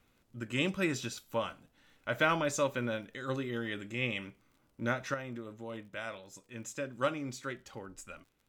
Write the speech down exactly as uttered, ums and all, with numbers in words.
the gameplay is just fun. I found myself in an early area of the game, not trying to avoid battles, instead running straight towards them.